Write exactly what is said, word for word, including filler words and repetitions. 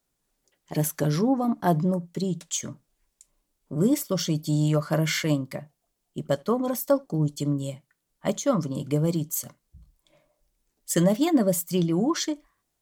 Расскажу вам одну притчу. Выслушайте ее хорошенько и потом растолкуйте мне, о чем в ней говорится. Сыновья навострили уши,